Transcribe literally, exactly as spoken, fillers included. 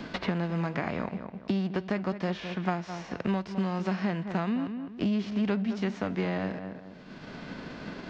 one wymagają. I do tego też Was mocno zachęcam. I jeśli robicie sobie